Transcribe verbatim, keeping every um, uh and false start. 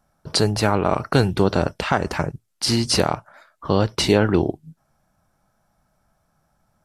增加了更多的泰坦机甲和铁路。